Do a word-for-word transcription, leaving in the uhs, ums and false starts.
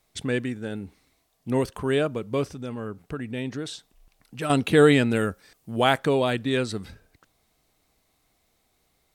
maybe than North Korea, but both of them are pretty dangerous. John Kerry and their wacko ideas of